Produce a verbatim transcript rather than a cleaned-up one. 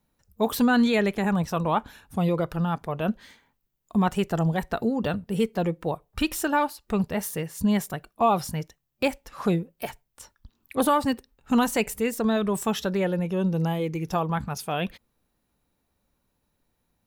Också med Angelica Henriksson då, från Yogaprenörpodden, om att hitta de rätta orden. Det hittar du på pixelhouse.se snedstreck avsnitt etthundrasjuttioett. Och så avsnitt hundrasextio som är då första delen i grunderna i digital marknadsföring.